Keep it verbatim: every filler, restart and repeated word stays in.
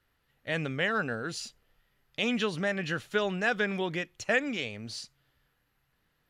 and the Mariners. Angels manager Phil Nevin will get ten games.